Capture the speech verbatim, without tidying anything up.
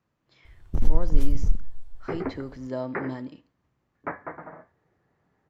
For this he took the money.